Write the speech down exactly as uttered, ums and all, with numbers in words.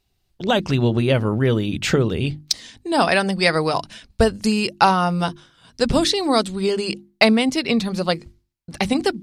likely will we ever really, truly. No, I don't think we ever will. But the um, the potioning world really, I meant it in terms of like, I think the